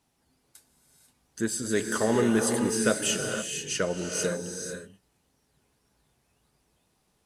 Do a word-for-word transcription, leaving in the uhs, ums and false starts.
This is a common misconception, Sheldon said.